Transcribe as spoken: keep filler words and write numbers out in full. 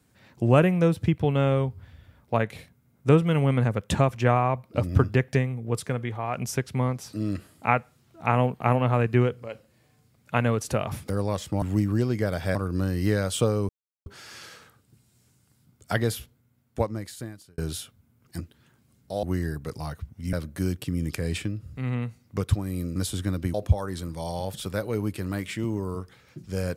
letting those people know, like, those men and women have a tough job of mm-hmm. predicting what's going to be hot in six months. Mm. I I don't I don't know how they do it, but I know it's tough. They're a lot smarter. We really got to have to me. Yeah, so I guess what makes sense is, and all weird, but like you have good communication mm-hmm. between, this is going to be all parties involved, so that way we can make sure that